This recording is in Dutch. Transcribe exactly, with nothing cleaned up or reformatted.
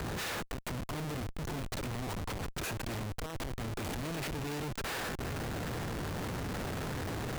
van andere inkomsten omhoog gekomen. Dus het resultaat van de professionele wereld